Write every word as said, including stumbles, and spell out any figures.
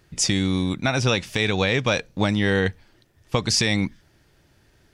to not necessarily like fade away, but when you're focusing